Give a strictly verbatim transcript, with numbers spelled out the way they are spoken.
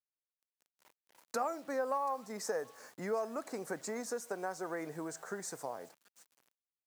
Don't be alarmed, he said. You are looking for Jesus the Nazarene who was crucified.